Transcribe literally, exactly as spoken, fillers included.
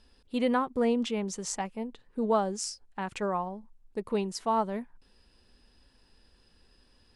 He did not blame James the Second, who was, after all, the Queen's father.